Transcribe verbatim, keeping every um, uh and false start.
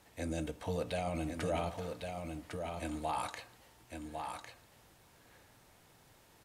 and then to pull it down and, and drop, pull it down and drop and lock and lock.